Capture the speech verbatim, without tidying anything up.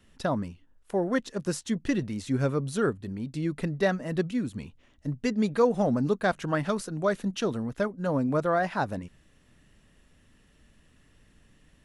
Tell me, for which of the stupidities you have observed in me do you condemn and abuse me, and bid me go home and look after my house and wife and children without knowing whether I have any?